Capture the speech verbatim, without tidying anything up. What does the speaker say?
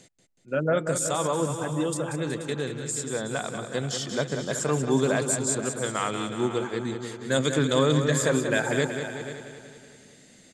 لا لا لا، كان صعب قوي ان حد يوصل حاجه زي كده. الناس لا ما كانش، لا كان اخرهم جوجل ادسنس، ربح من على جوجل الحاجات دي. انما فكره ان هو يدخل حاجات